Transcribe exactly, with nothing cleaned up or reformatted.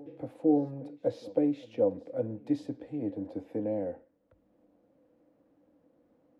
performed a space jump and disappeared into thin air.